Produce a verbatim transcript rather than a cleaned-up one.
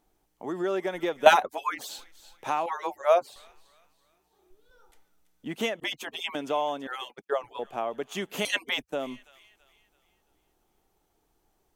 Are we really going to give that voice power over us? You can't beat your demons all on your own with your own willpower, but you can beat them